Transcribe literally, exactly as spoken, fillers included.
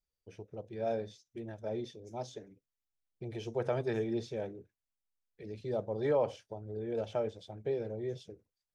o sus propiedades, bienes raíces, demás, en, en que supuestamente es la iglesia el- elegida por Dios, cuando le dio las llaves a San Pedro y eso.